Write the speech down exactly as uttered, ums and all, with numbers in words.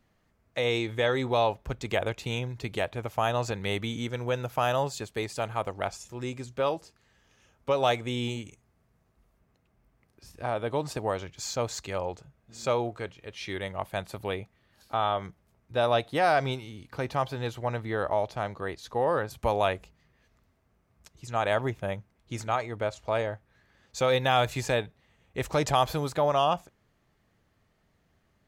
a very well put together team to get to the finals and maybe even win the finals just based on how the rest of the league is built. But like the uh, the Golden State Warriors are just so skilled, so good at shooting offensively. Um, that like, yeah, I mean, Klay Thompson is one of your all-time great scorers, but like, he's not everything. He's not your best player. So and now if you said, if Klay Thompson was going off,